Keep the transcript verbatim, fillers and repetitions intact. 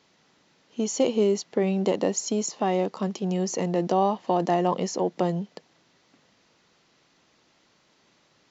he said he is praying that the ceasefire continues and the door for dialogue is opened